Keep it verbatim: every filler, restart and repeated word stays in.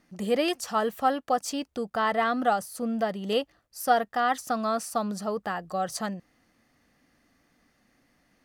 धेरै छलफलपछि तुकाराम र सुन्दरीले सरकारसँग सम्झौता गर्छन्।